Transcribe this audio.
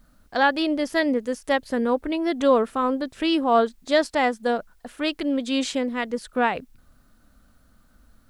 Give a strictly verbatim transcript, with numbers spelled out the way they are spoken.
Aladdin descended the steps and, opening the door, found the three halls just as the African magician had described.